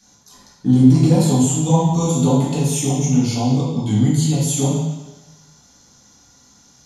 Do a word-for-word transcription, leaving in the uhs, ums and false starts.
Les dégâts sont souvent cause d'amputation d'une jambe ou de mutilation.